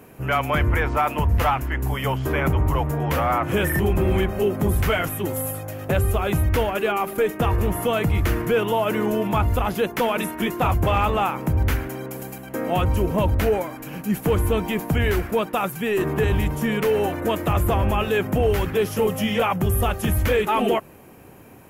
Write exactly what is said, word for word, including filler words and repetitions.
Minha mãe presa no tráfico e eu sendo procurado. Resumo em poucos versos essa história feita com sangue, velório, uma trajetória escrita a bala. Ódio, rancor e foi sangue frio. Quantas vidas ele tirou, quantas almas levou, deixou o diabo satisfeito. A